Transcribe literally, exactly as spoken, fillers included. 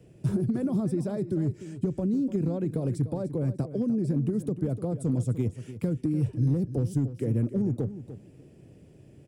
Menohan siis äityi jopa niinkin radikaaliksi paikoin, että Onnisen dystopia katsomossakin käytiin leposykkeiden ulko...